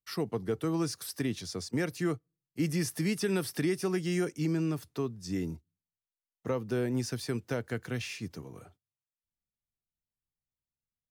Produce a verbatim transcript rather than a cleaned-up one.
Шо подготовилась к встрече со смертью и действительно встретила ее именно в тот день. Правда, не совсем так, как рассчитывала.